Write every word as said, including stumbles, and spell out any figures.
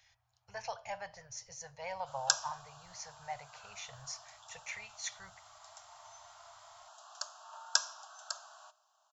Little evidence is available on the use of medications to treat screw